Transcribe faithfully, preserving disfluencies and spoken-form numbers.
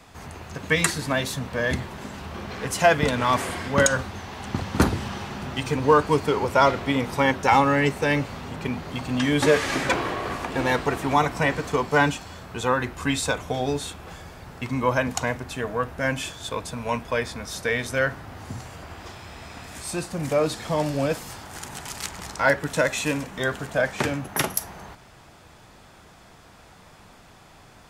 The base is nice and big. It's heavy enough where you can work with it without it being clamped down or anything. You can you can use it and that, but if you want to clamp it to a bench, there's already preset holes. You can go ahead and clamp it to your workbench so it's in one place and it stays there. The system does come with eye protection, ear protection.